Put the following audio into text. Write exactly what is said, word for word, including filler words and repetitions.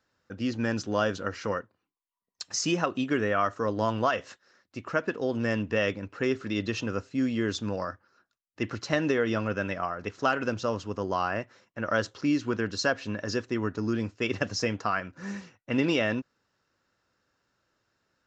These men's lives are short. See how eager they are for a long life. Decrepit old men beg and pray for the addition of a few years more. They pretend they are younger than they are. They flatter themselves with a lie and are as pleased with their deception as if they were deluding fate at the same time. And in the end,